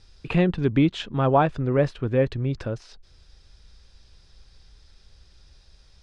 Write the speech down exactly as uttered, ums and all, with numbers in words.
We came to the beach. My wife and the rest were there to meet us.